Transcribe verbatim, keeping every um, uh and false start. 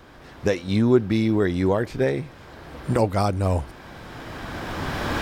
that you would be where you are today? No, God, no.